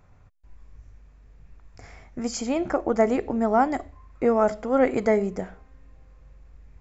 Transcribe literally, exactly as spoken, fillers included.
вечеринка удали у миланы и у артура и давида